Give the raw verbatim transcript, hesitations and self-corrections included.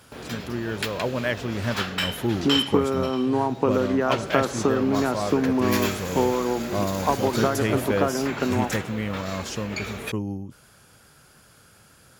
Timp nu am pălăria asta să-mi asum o abordare pentru care încă nu am.